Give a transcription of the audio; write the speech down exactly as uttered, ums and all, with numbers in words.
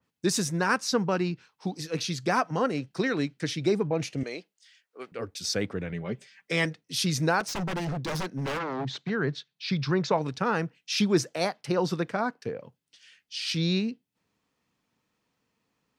This is not somebody who, like, she's got money, clearly, because she gave a bunch to me, or to Sacred anyway. And she's not somebody who doesn't know spirits. She drinks all the time. She was at Tales of the Cocktail. She